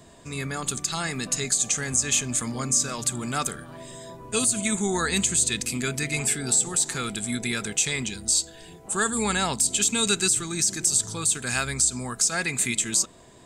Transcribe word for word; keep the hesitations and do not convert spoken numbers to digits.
the amount of time it takes to transition from one cell to another. Those of you who are interested can go digging through the source code to view the other changes. For everyone else, just know that this release gets us closer to having some more exciting features